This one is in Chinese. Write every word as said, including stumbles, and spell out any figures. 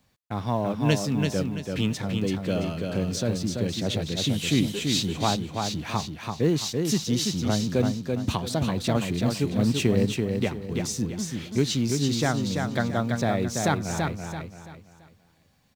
然后那是你的平常的一个可能算是一个小小的兴趣、喜欢、喜好，而且自己喜欢跟跟跑上来教学那是完全两回事。尤其是像刚刚在上来